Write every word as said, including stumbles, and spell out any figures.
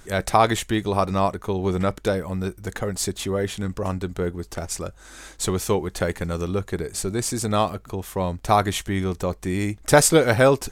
Uh, Tagesspiegel had an article with an update on the, the current situation in Brandenburg with Tesla, so we thought we'd take another look at it. So this is an article from tagesspiegel dot de. Tesla erhält